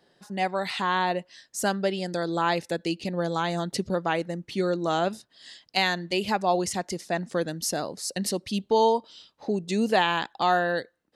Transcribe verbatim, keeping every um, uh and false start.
never had somebody in their life that they can rely on to provide them pure love, and they have always had to fend for themselves. And so people who do that are